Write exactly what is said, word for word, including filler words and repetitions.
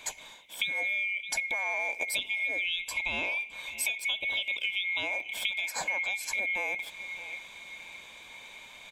So it's not going to happen overnight, so there's progress to be made.